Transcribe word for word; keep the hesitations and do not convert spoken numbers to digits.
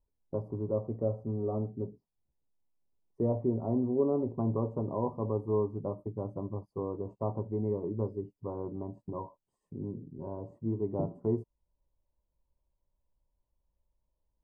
Weißt du, Südafrika ist ein Land mit sehr vielen Einwohnern. Ich meine Deutschland auch, aber so Südafrika ist einfach so, der Staat hat weniger Übersicht, weil Menschen auch sch- äh, schwieriger trace